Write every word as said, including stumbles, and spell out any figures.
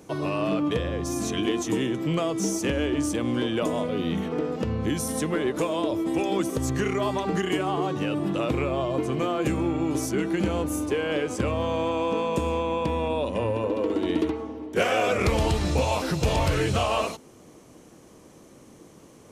Опять летит над всей землей, из тьмы пусть громом грянет, да ратною сверкнет стезей. Перун, бог воинов,